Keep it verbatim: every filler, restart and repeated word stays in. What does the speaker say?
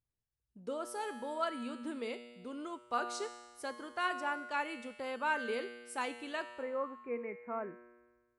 दोसर बोअर युद्धमे दुनू पक्ष शत्रुता जानकारी जुटयबा लेल साइकिलक प्रयोग कयने छल।